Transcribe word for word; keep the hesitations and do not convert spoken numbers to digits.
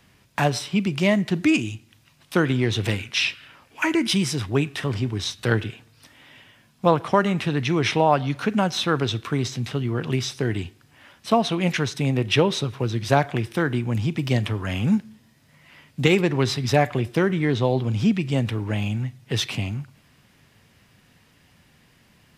as he began to be thirty years of age. Why did Jesus wait till he was thirty? Well, according to the Jewish law, you could not serve as a priest until you were at least thirty. It's also interesting that Joseph was exactly thirty when he began to reign. David was exactly thirty years old when he began to reign as king.